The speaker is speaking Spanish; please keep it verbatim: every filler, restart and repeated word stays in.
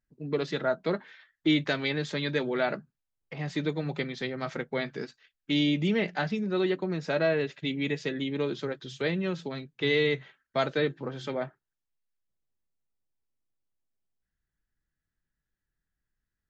un velociraptor, y también el sueño de volar. Han sido como que mis sueños más frecuentes. Y dime, ¿has intentado ya comenzar a escribir ese libro sobre tus sueños o en qué parte del proceso va?